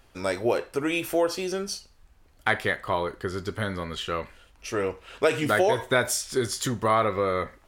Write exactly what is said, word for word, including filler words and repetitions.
in like what three, four seasons. I can't call it because it depends on the show. True, like Euphoria. Like that's, that's it's too broad of a